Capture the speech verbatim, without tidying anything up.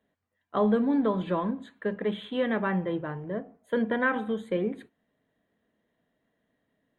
Al damunt dels joncs, que creixien a banda i banda, centenars d'ocells